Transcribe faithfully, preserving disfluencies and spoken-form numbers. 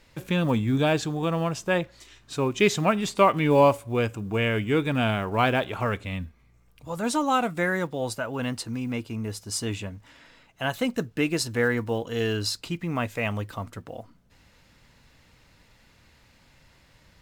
feeling where you guys are going to want to stay. So, Jason, why don't you start me off with where you're going to ride out your hurricane? Well, there's a lot of variables that went into me making this decision. And I think the biggest variable is keeping my family comfortable.